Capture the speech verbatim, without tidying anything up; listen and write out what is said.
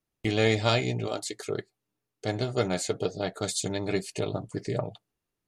I leihau unrhyw ansicrwydd, penderfynais y byddai cwestiwn enghreifftiol yn fuddiol